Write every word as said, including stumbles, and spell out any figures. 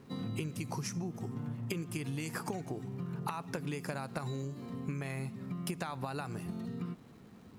इनकी खुशबू को, इनके लेखकों को आप तक लेकर आता हूँ मैं किताब वाला में।